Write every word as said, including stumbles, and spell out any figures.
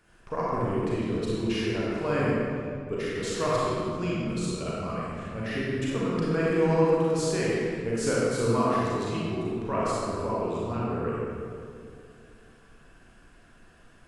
Properly, it to which she had claim, but she distrusted the cleanness of that money, and she had determined to make it all over to the state, except so much as was equal to the price of her father's library.